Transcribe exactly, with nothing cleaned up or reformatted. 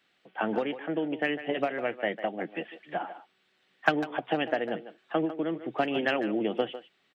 단거리 탄도미사일 세 발을 발사했다고 발표했습니다. 한국 합참에 따르면 한국군은 북한이 이날 오후 여섯 시